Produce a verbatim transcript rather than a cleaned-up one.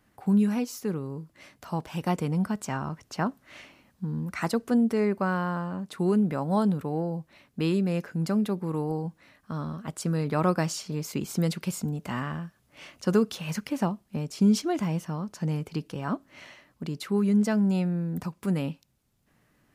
공유할수록 더 배가 되는 거죠. 그렇죠? 음, 가족분들과 좋은 명언으로 매일매일 긍정적으로 어, 아침을 열어가실 수 있으면 좋겠습니다. 저도 계속해서 예, 진심을 다해서 전해드릴게요. 우리 조윤정님 덕분에